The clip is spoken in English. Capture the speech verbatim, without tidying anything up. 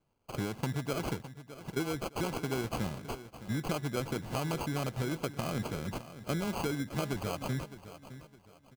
Welcome to Gusset. It was just a little song. You talk to Gusset how much you want to pay for car insurance, and they'll show you coverage options.